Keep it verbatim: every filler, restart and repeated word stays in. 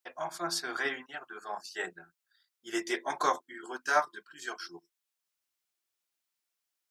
et enfin se réunirent devant Vienne. Il était encore eu retard de plusieurs jours.